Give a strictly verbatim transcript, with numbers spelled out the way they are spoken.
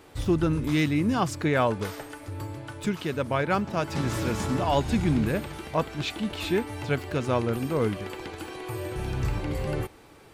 Sudan üyeliğini askıya aldı. Türkiye'de bayram tatili sırasında altı günde altmış iki kişi trafik kazalarında öldü.